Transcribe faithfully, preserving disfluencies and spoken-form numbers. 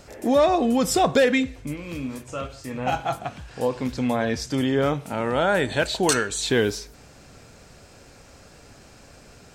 Whoa, what's up, baby? Mm, what's up, Sina? Welcome to my studio. All right, headquarters. Cheers.